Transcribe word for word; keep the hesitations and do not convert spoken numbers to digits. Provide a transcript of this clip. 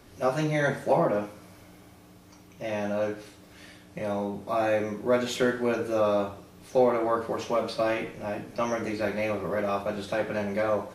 Nothing here in Florida. And I've, you know, I'm registered with the Florida Workforce website. I don't remember the exact name of it right off. I just type it in and go.